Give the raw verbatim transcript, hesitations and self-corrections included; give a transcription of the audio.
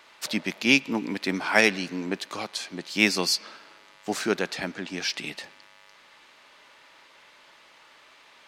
auf die Begegnung mit dem Heiligen, mit Gott, mit Jesus, wofür der Tempel hier steht.